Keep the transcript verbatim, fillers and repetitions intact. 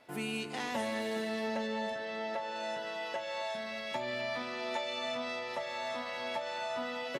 The end.